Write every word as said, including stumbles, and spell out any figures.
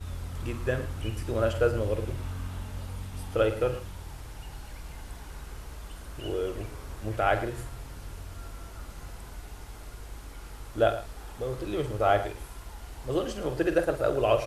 جدا، جنسيته ملهاش لازمه برضه. سترايكر ومتعجرف، لا بالوتيلي مش متعجرف، ما اظنش ان بالوتيلي دخل في اول عشرة.